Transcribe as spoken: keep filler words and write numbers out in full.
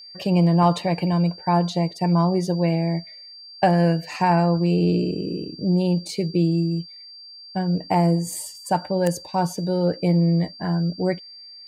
working in an alter economic project, I'm always aware of how we need to be um, as supple as possible in um, working